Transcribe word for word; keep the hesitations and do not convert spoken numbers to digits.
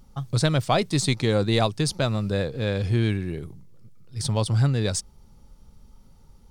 Ja. Och sen med fighters tycker jag det är alltid spännande eh, hur liksom vad som händer i deras